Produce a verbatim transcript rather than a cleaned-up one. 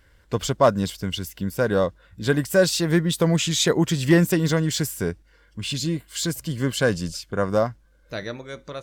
to przepadniesz w tym wszystkim, serio. Jeżeli chcesz się wybić, to musisz się uczyć więcej niż oni wszyscy. Musisz ich wszystkich wyprzedzić, prawda? Tak, ja mogę po raz